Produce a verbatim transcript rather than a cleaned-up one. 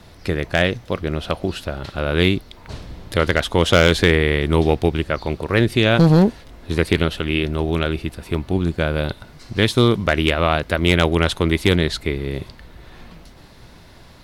que decae porque no se ajusta a la ley. Entre otras cosas, eh, no hubo pública concurrencia, uh-huh. es decir, no, se, no hubo una licitación pública de, de esto. Variaba también algunas condiciones que